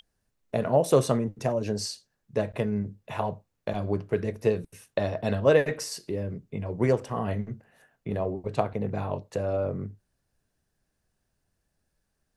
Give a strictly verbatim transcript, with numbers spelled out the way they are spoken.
and also some intelligence that can help uh, with predictive uh, analytics, um, you know, real time. You know, we're talking about um,